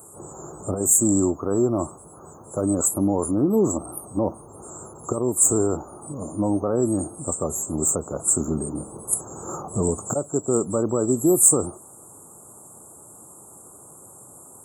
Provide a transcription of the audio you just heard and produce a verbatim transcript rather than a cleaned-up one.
Россию и Украину, конечно, можно и нужно, но коррупция на Украине достаточно высока, к сожалению. Вот. Как эта борьба ведется,